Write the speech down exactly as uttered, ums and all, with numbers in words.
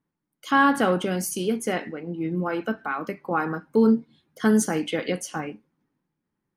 他就像是一隻永遠餵不飽的怪物般吞噬著一切